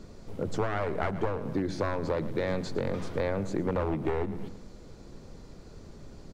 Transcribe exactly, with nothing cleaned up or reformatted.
That's why I don't do songs like Dance, Dance, Dance, even though we did.